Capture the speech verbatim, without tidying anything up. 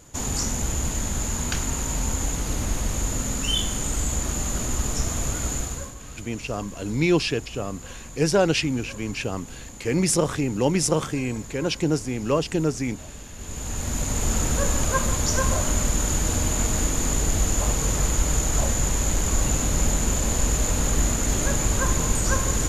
יושבים שם, על מי יושב שם, איזה אנשים יושבים שם, כן מזרחים, לא מזרחים, כן אשכנזים, לא אשכנזים.